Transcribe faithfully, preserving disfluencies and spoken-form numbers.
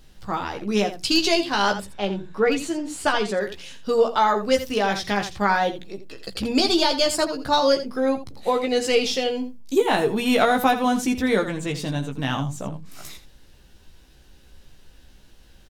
Pride. We have T J Hubbs and Grayson Seisert, who are with the Oshkosh Pride Committee, I guess I would call it, group, organization. Yeah, we are a five oh one c three organization as of now, so...